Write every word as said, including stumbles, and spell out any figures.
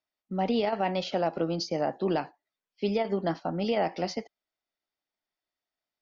Maria va néixer a la província de Tula, filla d'una família de classe treballadora.